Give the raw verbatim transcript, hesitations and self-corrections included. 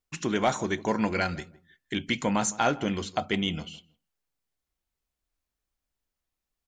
justo debajo de Corno Grande, el pico más alto en los Apeninos.